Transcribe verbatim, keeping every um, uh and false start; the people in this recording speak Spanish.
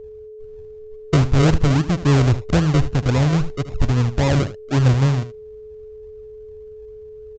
El poder político de los condes catalanes experimentaba un aumento.